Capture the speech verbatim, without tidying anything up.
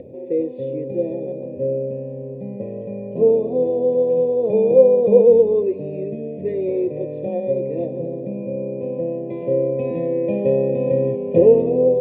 face you down. Oh, you paper tiger.